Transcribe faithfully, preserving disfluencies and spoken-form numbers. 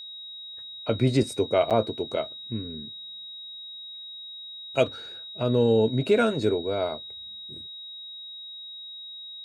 あ、美術とかアートとか。うん。あと、あの、ミケランジェロが、